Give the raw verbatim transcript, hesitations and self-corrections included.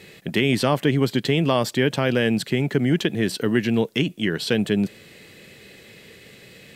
Days after he was detained last year, Thailand's king commuted his original eight-year sentence